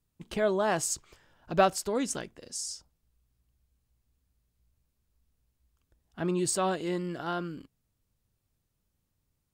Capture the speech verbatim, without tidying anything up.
care less about stories like this. I mean, you saw in um,